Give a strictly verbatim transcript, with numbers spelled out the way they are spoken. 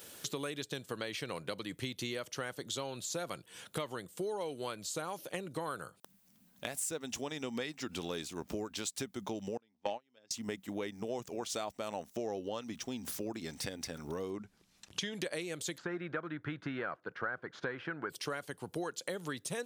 The latest information on W P T F Traffic Zone seven, covering four oh one South and Garner. At seven twenty, no major delays to report, just typical morning volume as you make your way north or southbound on four oh one between forty and ten ten Road. Tune to A M six eighty W P T F, the traffic station with traffic reports every ten